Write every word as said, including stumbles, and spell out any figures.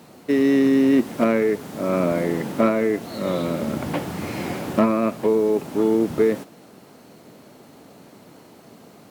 ai ai ai a ho pu pe